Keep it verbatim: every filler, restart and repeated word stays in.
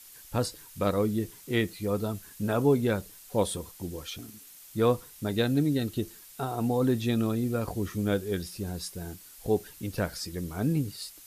پس برای اعتیادم نباید پاسخگو باشم. یا مگر نمیگن که اعمال جنایی و خشونت ارثی هستند؟ خب این تقصیر من نیست.